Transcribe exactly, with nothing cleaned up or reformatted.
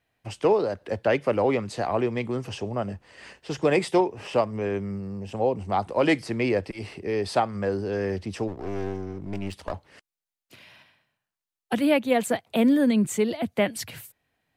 forstået, at, at der ikke var lovhjemmel til at aflive mink uden for zonerne, så skulle han ikke stå som, øh, som ordensmagt og legitimere det øh, sammen med øh, de to øh, ministre. Og det her giver altså anledning til, at Dansk